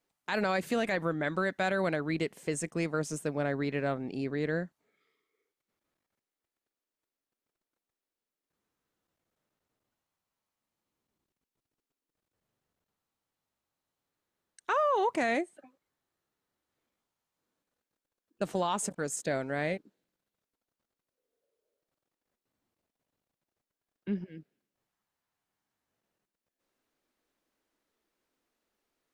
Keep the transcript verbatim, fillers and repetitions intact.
I don't know. I feel like I remember it better when I read it physically versus than when I read it on an e-reader. Oh, okay. The Philosopher's Stone, right? Hmm.